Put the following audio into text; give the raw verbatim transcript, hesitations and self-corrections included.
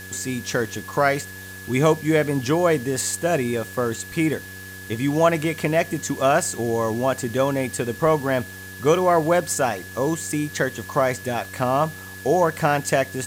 See Church of Christ. We hope you have enjoyed this study of First Peter. If you want to get connected to us or want to donate to the program, go to our website, o c church of christ dot com, or contact us